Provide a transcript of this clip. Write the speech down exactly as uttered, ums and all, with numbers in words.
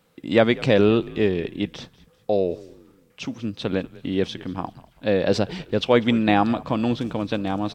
jeg vil kalde øh, et år tusind talent i F C København. Øh, altså, jeg tror ikke, vi nærmer, nogensinde kommer til at nærme os